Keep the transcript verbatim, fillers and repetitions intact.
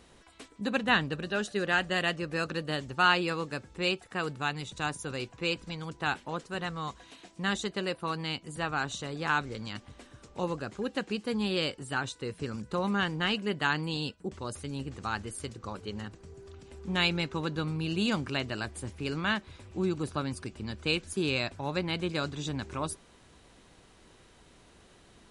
Dobar dan, dobrodošli u Rada Radio Beograda dva i ovoga petka u dvanaest časova i pet minuta otvaramo naše telefone za vaše javljanja. Ovoga puta pitanje je zašto je film Toma najgledaniji u posljednjih dvadeset godina. Naime, povodom milion gledalaca filma u Jugoslovenskoj kinoteci je ove nedelje održana proslava